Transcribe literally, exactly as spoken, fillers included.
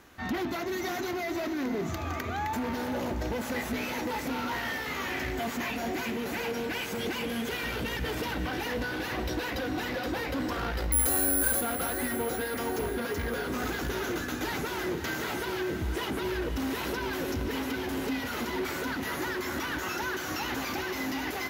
Muito obrigado, meus amigos. Você fica apaixonado. Você vai ter essa daqui você não consegue levar.